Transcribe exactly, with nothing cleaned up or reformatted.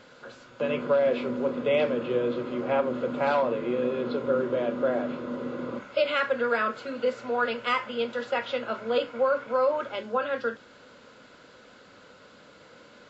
Any crash of what the damage is, if you have a fatality, it's a very bad crash. It happened around two this morning at the intersection of Lake Worth Road and one hundred.